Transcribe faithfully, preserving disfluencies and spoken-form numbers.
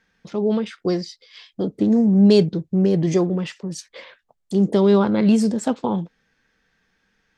para algumas coisas. Eu tenho medo, medo de algumas coisas. Então eu analiso dessa forma.